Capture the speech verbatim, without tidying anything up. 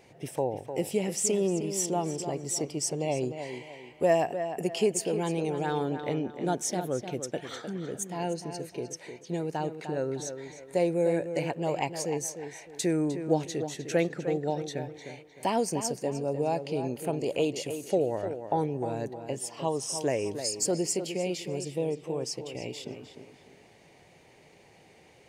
before. If you have seen these slums like the Cité Soleil, where the kids were running around, and not several kids, but hundreds, thousands of kids, you know, without clothes. They were, they had no access to water, to drinkable water. Thousands of them were working from the age of four onward as house slaves. So the situation was a very poor situation.